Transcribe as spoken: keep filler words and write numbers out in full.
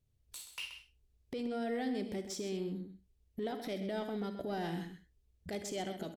Pingo rangi pa ceng lokke doko makwar ka cito ka